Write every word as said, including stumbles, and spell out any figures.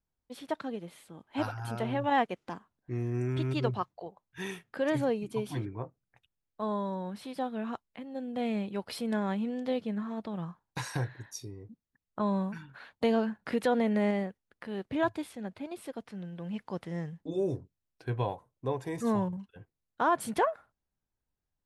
시작하게 됐어. 해, 진짜 아, 해봐야겠다. 피티도 음, 받고. 그래서 지금 이제 받고 시, 있는 거야? 어, 시작을 하, 했는데, 역시나 힘들긴 하더라. 그치. 어, 내가 그전에는 그 필라테스나 테니스 같은 운동 했거든. 오, 대박. 나 테니스 어. 좋아하는데. 아, 진짜?